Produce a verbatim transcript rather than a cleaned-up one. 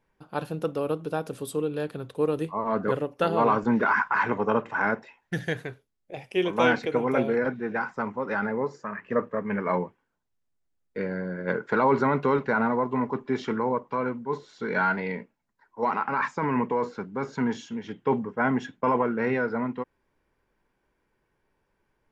عارف انت الدورات بتاعة الفصول اللي هي كانت كورة دي؟ اه ده جربتها والله ولا؟ العظيم ده أح- احلى فترات في حياتي. احكي لي والله طيب عشان كده كده بقول لك انت. بجد دي احسن فتره. يعني بص انا احكي لك طب من الاول. آه، في الاول زي ما انت قلت، يعني انا برضو ما كنتش اللي هو الطالب. بص يعني هو انا انا احسن من المتوسط، بس مش مش التوب، فاهم؟ مش الطلبه اللي هي زي ما انت قلت.